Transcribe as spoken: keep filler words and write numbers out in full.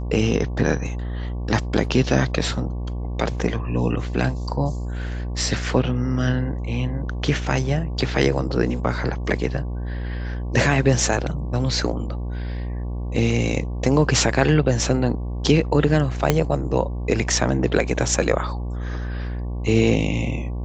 eh, espérate, las plaquetas que son parte de los glóbulos blancos se forman en... ¿Qué falla? ¿Qué falla cuando tenéis bajas las plaquetas? Déjame pensar, ¿eh? Dame un segundo. Eh, tengo que sacarlo pensando en qué órgano falla cuando el examen de plaquetas sale bajo. Eh,